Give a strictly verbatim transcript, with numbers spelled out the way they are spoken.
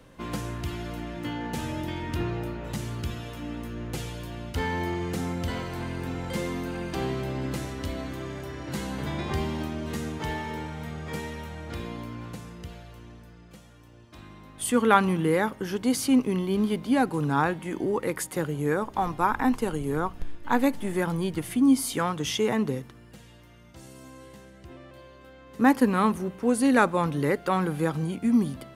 Sur l'annulaire, je dessine une ligne diagonale du haut extérieur en bas intérieur avec du vernis de finition de chez Anded. Maintenant, vous posez la bandelette dans le vernis humide.